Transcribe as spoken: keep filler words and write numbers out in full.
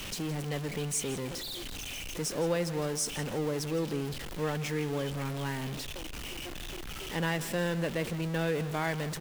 She had never been ceded. This always was and always will be Wurundjeri Woiwurrung land. And I affirm that there can be no environmental